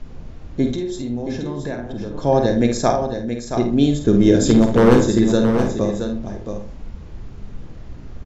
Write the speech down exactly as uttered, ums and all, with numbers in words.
It gives emotional depth to the core that makes up it means to be a Singaporean citizen by birth.